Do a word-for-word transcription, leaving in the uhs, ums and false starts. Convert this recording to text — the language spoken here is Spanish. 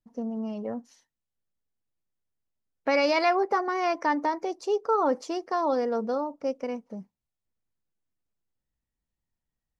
tienen ellos. ¿Pero a ella le gusta más el cantante chico o chica o de los dos? ¿Qué crees tú?